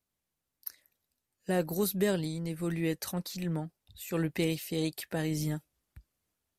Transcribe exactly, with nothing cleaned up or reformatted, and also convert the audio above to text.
La grosse berline évoluait tranquillement sur le périphérique parisien.